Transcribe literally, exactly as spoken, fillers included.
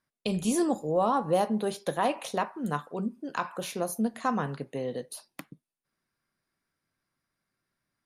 In diesem Rohr werden durch drei Klappen nach unten abgeschlossene Kammern gebildet.